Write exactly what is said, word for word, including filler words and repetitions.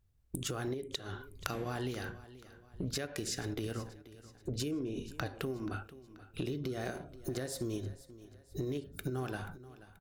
Juanita Awalia, Jackie Sandiro, Jimmy Katumba, Lydia Jasmine, Nick Nola.